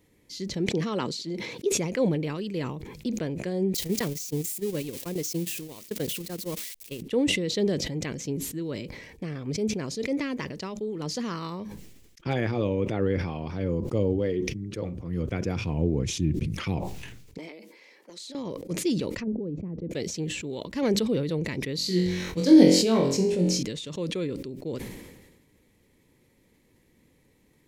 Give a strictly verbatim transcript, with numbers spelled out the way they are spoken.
是陈品皓老师一起来跟我们聊一聊一本跟成长型思维有关的新书哦。这本书叫做《给中学生的成长型思维》。那我们先请老师跟大家打个招呼。老师好。嗨 ，Hello， 大瑞好，还有各位听众朋友，大家好，我是品皓。欸老师哦，我自己有看过一下这本新书哦，看完之后有一种感觉是，我真的很希望我青春期的时候就有读过的。